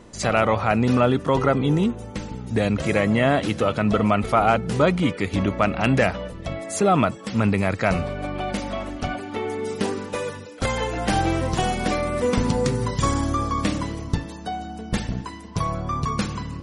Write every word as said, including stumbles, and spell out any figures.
secara rohani melalui program ini, dan kiranya itu akan bermanfaat bagi kehidupan Anda. Selamat mendengarkan.